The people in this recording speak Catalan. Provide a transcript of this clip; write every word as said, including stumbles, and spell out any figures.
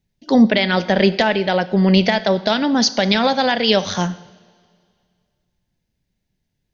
Comprèn el territori de la Comunitat Autònoma Espanyola de La Rioja.